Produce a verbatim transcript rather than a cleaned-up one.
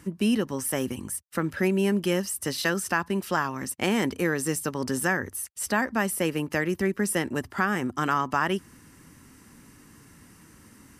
Unbeatable savings, from premium gifts to show-stopping flowers and irresistible desserts. Start by saving thirty-three percent with Prime on all body